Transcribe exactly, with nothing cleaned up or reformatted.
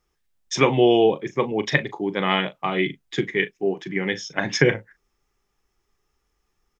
it's a lot more it's a lot more technical than I I took it for, to be honest. And uh,